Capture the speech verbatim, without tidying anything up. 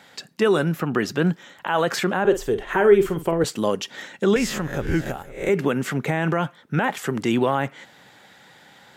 Dylan from Brisbane, Alex from Abbotsford, Harry from Forest Lodge, Elise from Kapuka, Edwin from Canberra, Matt from D Y,